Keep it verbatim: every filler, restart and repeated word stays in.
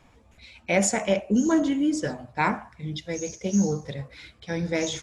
Essa é uma divisão, tá? A gente vai ver que tem outra, que ao invés de